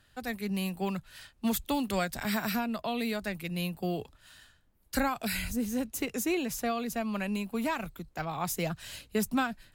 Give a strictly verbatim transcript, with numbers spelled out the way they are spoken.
Jotenkin niin kuin, musta tuntuu, että hän oli jotenkin niin kuin, tra- siis, että sille se oli semmoinen niin kuin järkyttävä asia. Ja sitten mä